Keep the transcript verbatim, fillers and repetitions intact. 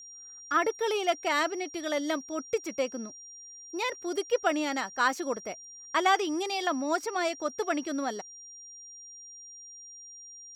അടുക്കളയിലെ കാബിനറ്റുകളെല്ലാം പൊട്ടിച്ചിട്ടേക്കുന്നു. ഞാൻ പുതുക്കിപ്പണിയാനാ കാശ് കൊടുത്തേ, അല്ലാതെ ഇങ്ങനെയുള്ള മോശമായ കൊത്തുപണിക്കൊന്നുമല്ല.